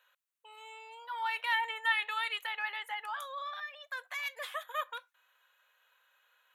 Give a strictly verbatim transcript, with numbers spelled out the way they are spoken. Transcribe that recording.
อืมโอ๊ยแกดีใจด้วยดีใจด้วยดีใจด้วยโอ๊ยตื่นเต้น